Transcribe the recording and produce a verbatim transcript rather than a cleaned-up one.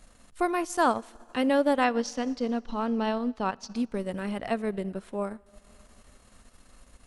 For myself, I know that I was sent in upon my own thoughts deeper than I had ever been before.